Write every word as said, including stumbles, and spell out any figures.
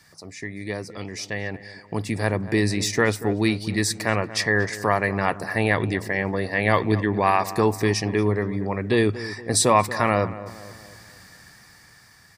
I'm sure you guys understand, once you've had a busy, stressful week, you just kind of cherish Friday night to hang out with your family, hang out with your wife, go fish and do whatever you want to do. And so I've kind of